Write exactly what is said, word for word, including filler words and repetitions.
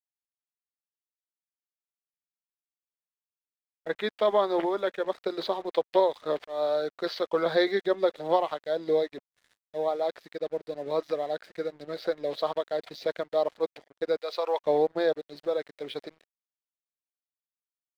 أكيد طبعًا، وبيقول لك يا بخت اللي صاحبه طباخ، فالقصة كلّها هييجي جاب لك في فرحك أقل واجب. هو على عكس كده برضه أنا باهزر على عكس كده إن مثلًا لو صاحبك قاعد في السكن بيعرف يطبخ وكده ده ثروة قومية بالنسبة لك، أنت مش هتن